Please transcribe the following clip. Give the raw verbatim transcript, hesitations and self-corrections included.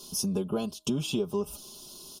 in the Grand Duchy of Lithuania.